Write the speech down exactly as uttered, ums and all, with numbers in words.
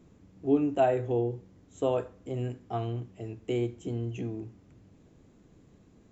Woon Tai Ho Saw Ean Ang and Tay Chin Joo